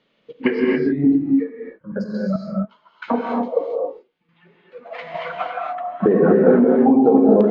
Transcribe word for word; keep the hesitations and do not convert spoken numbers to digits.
Bene, a quel punto